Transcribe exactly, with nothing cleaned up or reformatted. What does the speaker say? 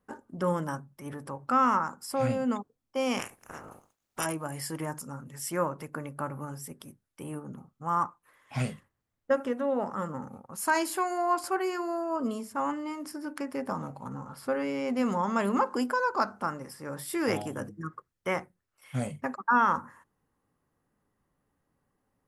どうなっているとか、そうはい。いうのって、あの、売買するやつなんですよ。テクニカル分析っていうのは。はい。だけど、あの、最初、それをに、さんねん続けてたのかな。それでもあんまりうまくいかなかったんですよ。収あ益が出なくて。はい。だから、